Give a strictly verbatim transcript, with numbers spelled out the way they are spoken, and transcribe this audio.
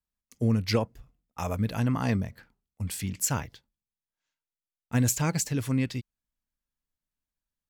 Ohne Job, aber mit einem iMac und viel Zeit. Eines Tages telefonierte